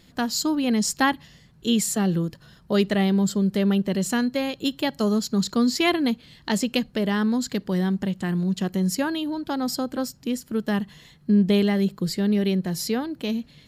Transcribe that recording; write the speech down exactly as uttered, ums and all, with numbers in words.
su bienestar y salud. Hoy traemos un tema interesante y que a todos nos concierne, así que esperamos que puedan prestar mucha atención y junto a nosotros disfrutar de la discusión y orientación que